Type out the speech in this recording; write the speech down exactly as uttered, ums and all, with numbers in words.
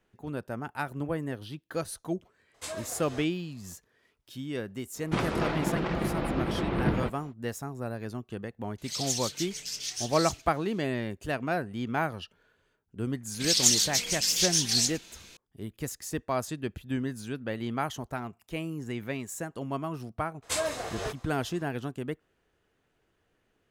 Notamment Arnois Énergie, Costco et Sobeys, qui euh, détiennent quatre-vingt-cinq pour cent du marché de la revente d'essence dans la région de Québec, bon, ont été convoqués. On va leur parler, mais clairement, les marges, deux mille dix-huit, on était à quatre cents du litre. Et qu'est-ce qui s'est passé depuis deux mille dix-huit? Bien, les marges sont entre quinze et vingt cents. Au moment où je vous parle, le prix plancher dans la région de Québec